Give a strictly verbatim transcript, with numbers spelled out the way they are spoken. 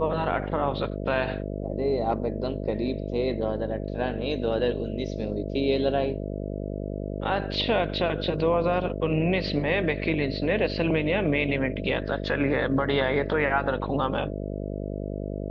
दो हज़ार अठारह हो सकता है। अरे आप एकदम करीब थे, दो हज़ार अठारह नहीं दो हज़ार उन्नीस में हुई थी ये लड़ाई। अच्छा अच्छा अच्छा, दो हज़ार उन्नीस में बेकी लिंच ने रेसलमेनिया मेन इवेंट किया था। चलिए बढ़िया, ये तो याद रखूंगा मैं।